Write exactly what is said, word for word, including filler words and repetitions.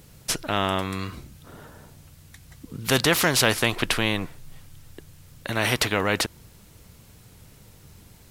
Um, the difference, I think, between, and I hate to go right to